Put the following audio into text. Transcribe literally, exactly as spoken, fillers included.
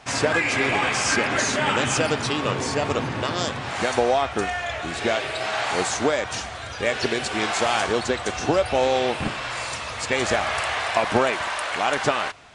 seventeen and six. And that's seventeen on seven of nine. Kemba Walker, he's got a switch. Dan Kaminsky inside. He'll take the triple. Stays out. A break. A lot of time.